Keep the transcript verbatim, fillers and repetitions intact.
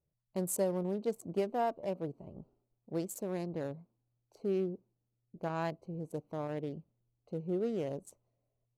And so when we just give up everything, we surrender to God, to his authority, to who he is,